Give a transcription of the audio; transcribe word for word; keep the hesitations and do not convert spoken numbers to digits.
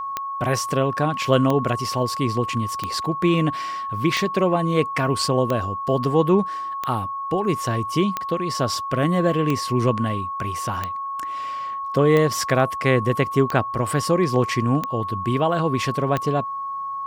prestrelka členov bratislavských zločineckých skupín, vyšetrovanie karuselového podvodu a policajti, ktorí sa spreneverili služobnej prísahe. To je v skratke detektívka Profesori zločinu od bývalého vyšetrovateľa